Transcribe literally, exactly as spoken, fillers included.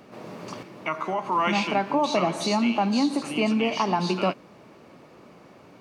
Nuestra cooperación también se extiende al ámbito